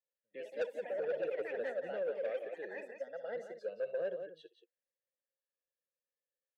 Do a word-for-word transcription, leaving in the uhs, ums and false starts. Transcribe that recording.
பார்த்துட்டு கனமா இருந்துச்சு.